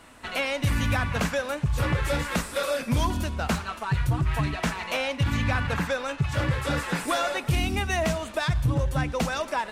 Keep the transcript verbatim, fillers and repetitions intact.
And if you got the feeling, move to the. And if you got the feeling, well, the king of the hills back blew up like a well, got it.